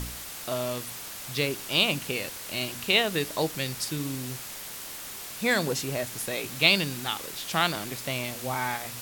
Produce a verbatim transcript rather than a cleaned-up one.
of Jake and Kev. And Kev is open to hearing what she has to say, gaining the knowledge, trying to understand why